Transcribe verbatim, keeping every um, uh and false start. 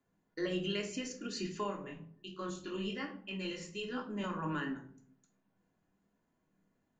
La iglesia es cruciforme y construida en el estilo neorromano.